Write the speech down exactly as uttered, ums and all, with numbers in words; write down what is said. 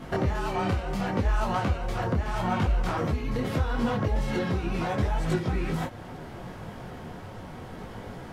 And now I, and now I, and now I, I redefine my destiny. I got to be.